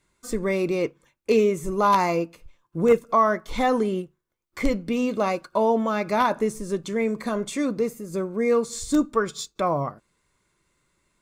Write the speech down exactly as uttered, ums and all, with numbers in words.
incarcerated is like with R. Kelly could be like, oh my God, this is a dream come true. This is a real superstar.